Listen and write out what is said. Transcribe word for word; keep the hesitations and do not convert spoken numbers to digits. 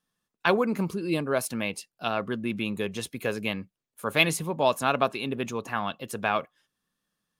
I wouldn't completely underestimate uh, Ridley being good just because, again, for fantasy football, it's not about the individual talent. It's about